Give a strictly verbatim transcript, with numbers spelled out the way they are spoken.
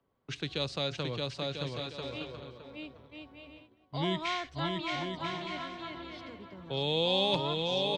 Kuştaki asalete bak. Asalete bak. Mük, mük, mük. Oh.